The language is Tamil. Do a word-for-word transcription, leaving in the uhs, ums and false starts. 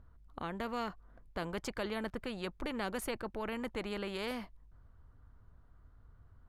ஆண்டவா, தங்கச்சி கல்யாணத்துக்கு எப்படி நகை சேர்க்க போறேன்னு தெரியலையே.